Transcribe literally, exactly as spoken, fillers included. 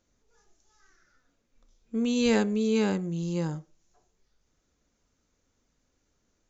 миа миа миа